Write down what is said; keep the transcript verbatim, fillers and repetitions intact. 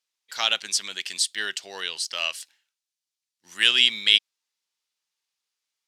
caught up in some of the conspiratorial stuff really make